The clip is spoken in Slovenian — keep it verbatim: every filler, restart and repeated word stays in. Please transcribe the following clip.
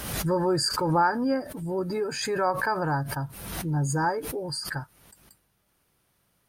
V vojskovanje vodijo široka vrata, nazaj ozka.